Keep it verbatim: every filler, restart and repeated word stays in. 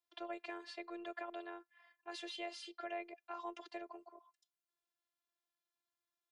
Portoricain Segundo Cardona, associé à six collègues, a remporté le concours.